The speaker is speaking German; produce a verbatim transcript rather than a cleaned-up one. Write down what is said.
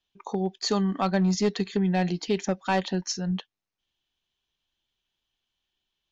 Korruption und organisierte Kriminalität verbreitet sind.